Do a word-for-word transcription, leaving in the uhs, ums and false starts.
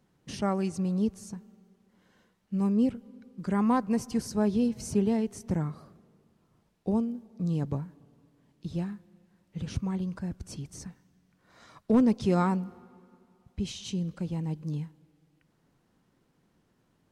мешало измениться, но мир громадностью своей вселяет страх. Он — небо, я — лишь маленькая птица. Он — океан, песчинка я на дне.